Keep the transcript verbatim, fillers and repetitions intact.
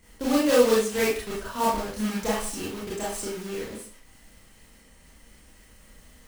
The window was draped with cobwebs and dusty with the dust of years.